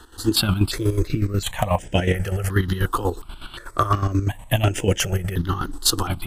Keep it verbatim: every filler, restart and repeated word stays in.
twenty seventeen, he was cut off by a delivery vehicle um, and unfortunately did not survive the